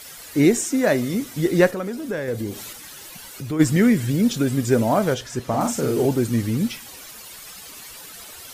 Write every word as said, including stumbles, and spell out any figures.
esse aí, e, e aquela mesma ideia, Bill, dois mil e vinte, dois mil e dezenove, acho que se passa, ou dois mil e vinte,